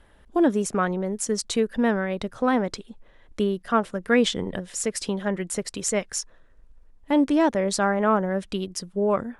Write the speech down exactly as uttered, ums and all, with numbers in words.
One of these monuments is to commemorate a calamity, the conflagration of sixteen sixty-six, and the others are in honor of deeds of war.